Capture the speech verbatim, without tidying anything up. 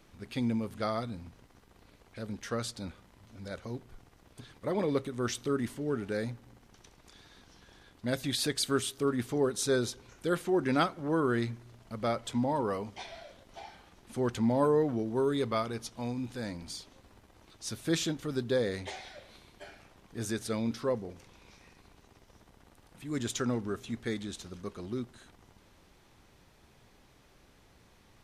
the kingdom of God and having trust in, in that hope. But I want to look at verse thirty-four today. Matthew six, verse thirty-four, it says, "Therefore do not worry about tomorrow, for tomorrow will worry about its own things. Sufficient for the day is its own trouble." If you would just turn over a few pages to the book of Luke.